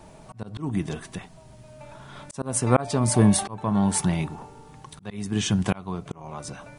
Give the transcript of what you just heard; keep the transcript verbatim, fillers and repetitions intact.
da drugi drhte. Sada se vraćam svojim stopama u snegu, da izbrišem tragove prolaza.